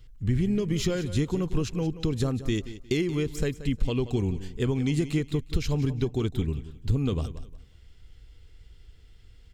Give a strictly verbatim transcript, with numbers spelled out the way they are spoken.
বিভিন্ন বিষয়ের যে কোনো প্রশ্ন উত্তর জানতে এই ওয়েবসাইটটি ফলো করুন এবং নিজেকে তথ্য সমৃদ্ধ করে তুলুন। ধন্যবাদ।